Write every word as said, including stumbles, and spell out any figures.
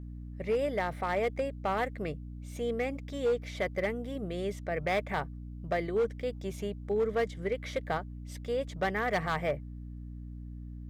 रे लाफायते पार्क में, सीमेंट की एक शतरंगी मेज पर बैठा, बलूत के किसी पूर्वज वृक्ष का, स्केच बना रहा है।